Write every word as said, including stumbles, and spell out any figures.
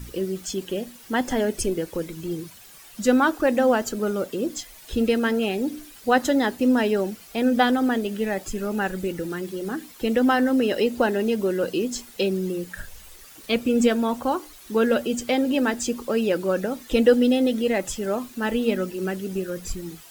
e wi chike matayo timbe kod din. Joma kwedo wach golo ich kinde mang'eny wacho nyathi mayom en dhano ma nigi ratiro mar bedo mangima kendo mano miyo ikwano ni golo ich en nek. E pinje moko, golo ich en gima chik oyie godo kendo mine nigi ratiro mar yiero gima gibiro timo.